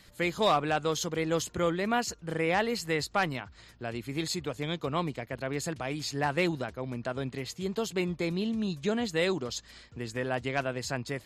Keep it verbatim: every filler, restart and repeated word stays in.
Feijóo ha hablado sobre los problemas reales de España, la difícil situación económica que atraviesa el país, la deuda que ha aumentado en trescientos veinte mil millones de euros desde la llegada de Sánchez